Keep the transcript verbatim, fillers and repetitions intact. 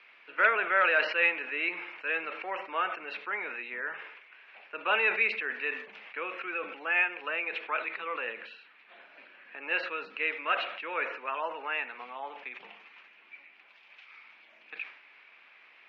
Verily, verily, I say unto thee, that in the fourth month, in the spring of the year, the bunny of Easter did go through the land, laying its brightly colored eggs. And this was gave much joy throughout all the land among all the people.